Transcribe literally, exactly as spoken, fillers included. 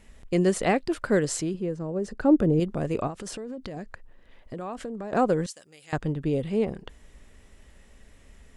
In this act of courtesy, he is always accompanied by the officer of the deck, and often by others that may happen to be at hand.